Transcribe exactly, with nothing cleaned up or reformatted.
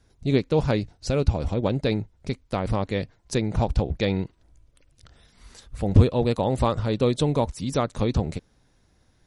呢個亦都係使到台海穩定極大化嘅正確途徑。蓬佩奧嘅講法係對中國指責佢同其